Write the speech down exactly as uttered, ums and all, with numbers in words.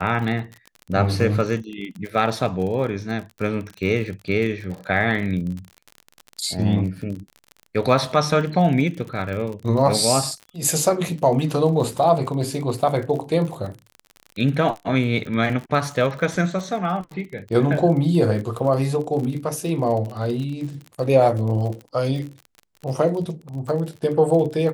né? Dá pra você Uhum. fazer de, de vários sabores, né? Presunto, queijo, queijo, carne, é, Sim. enfim. Eu gosto de pastel de palmito, cara. Eu, eu gosto. Nossa. E você sabe que palmito eu não gostava e comecei a gostar faz pouco tempo, cara? Então, e- mas no pastel fica sensacional, fica. Eu não comia, velho, porque uma vez eu comi e passei mal. Aí falei, ah, não, aí não faz muito, não faz muito tempo eu voltei a